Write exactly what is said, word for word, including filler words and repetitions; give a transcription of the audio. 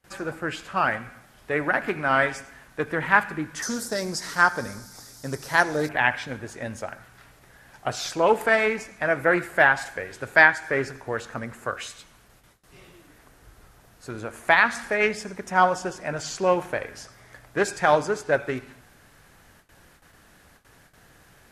for the first time, they recognized that there have to be two things happening in the catalytic action of this enzyme. A slow phase and a very fast phase. The fast phase, of course, coming first. So there's a fast phase to the catalysis and a slow phase. This tells us that the